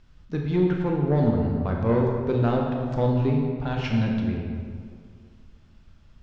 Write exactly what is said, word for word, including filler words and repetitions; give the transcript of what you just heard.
The beautiful woman by both beloved fondly, passionately.